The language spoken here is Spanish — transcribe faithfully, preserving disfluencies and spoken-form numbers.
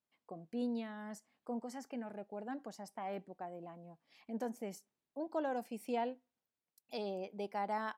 con piñas, con cosas que nos recuerdan pues, a esta época del año. Entonces, un color oficial eh, de cara